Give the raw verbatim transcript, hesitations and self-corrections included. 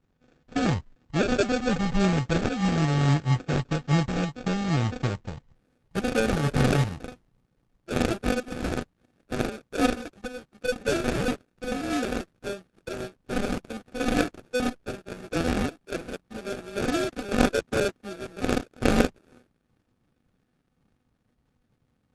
What's the difference between a bad Halloween inspector and a bad criminal inspector?